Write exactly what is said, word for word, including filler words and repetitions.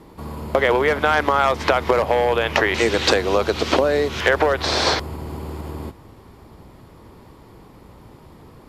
Okay, well we have nine miles stuck with a hold entry. You can take a look at the plate. Airports.